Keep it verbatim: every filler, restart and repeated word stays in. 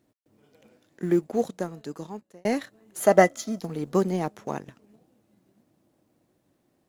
Le gourdin de grand air s'abattit dans les bonnets à poil.